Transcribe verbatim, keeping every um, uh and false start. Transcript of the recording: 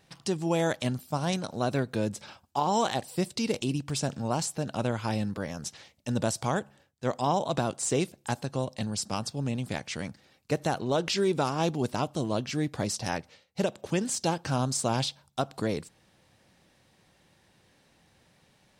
activewear and fine leather goods, all at fifty to eighty percent less than other high-end brands. And the best part? They're all about safe, ethical, and responsible manufacturing. Get that luxury vibe without the luxury price tag. Hit up quince.com slash upgrade.